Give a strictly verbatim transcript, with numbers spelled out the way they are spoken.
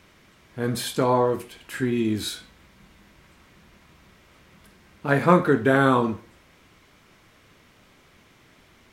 and starved trees. I hunkered down